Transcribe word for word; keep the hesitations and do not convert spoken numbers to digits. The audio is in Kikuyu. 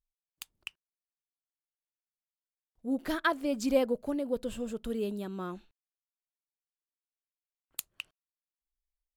Guka athinjire ngũkũ nĩguo tũcũcũ tũrĩe nyama.